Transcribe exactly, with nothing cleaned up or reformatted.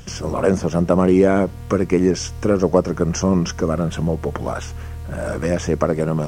Lorenzo Santamaría per aquelles tres o quatre cançons que varen ser molt populars. Eh, ve a ser Para que no me